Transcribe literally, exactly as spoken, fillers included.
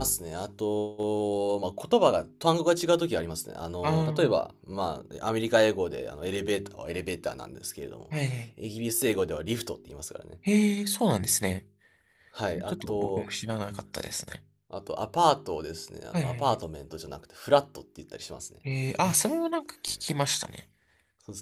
ますね。あと、まあ、言葉が、単語が違うときありますね。あの、あ例えば、まあ、アメリカ英語であのエレベーターはエレベーターなんですけれども、あ、はいはい。イギリス英語ではリフトって言いますからね。へえ、そうなんですね。はい。あちょっと僕もと、知らなかったですね。あと、アパートをですね、あの、アパーはいはいはい。トメントじゃなくて、フラットって言ったりしますね。えー、あ、それはなんか聞きましたね。そう